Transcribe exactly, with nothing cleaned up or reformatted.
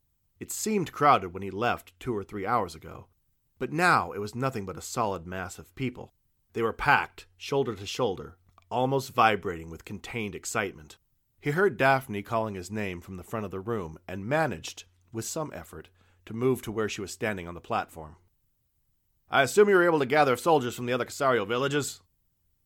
It seemed crowded when he left two or three hours ago, but now it was nothing but a solid mass of people. They were packed, shoulder to shoulder, almost vibrating with contained excitement. He heard Daphne calling his name from the front of the room and managed, with some effort, to move to where she was standing on the platform. "I assume you were able to gather soldiers from the other Casario villages?"